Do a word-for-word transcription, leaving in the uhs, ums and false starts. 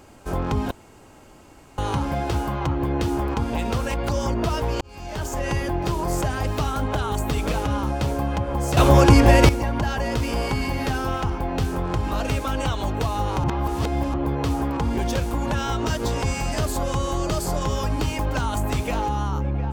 E non è colpa mia se tu sei fantastica. Siamo liberi di andare via, ma rimaniamo qua. Io cerco una magia, solo sogni in plastica.